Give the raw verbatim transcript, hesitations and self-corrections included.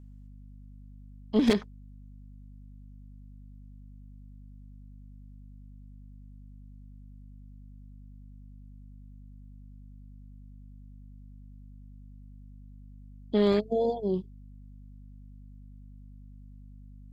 อือฮึ อืม